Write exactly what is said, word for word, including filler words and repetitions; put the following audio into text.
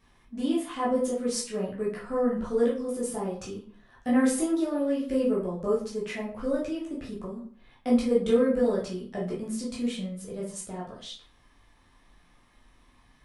These habits of restraint recur in political society, and are singularly favorable both to the tranquillity of the people and to the durability of the institutions it has established.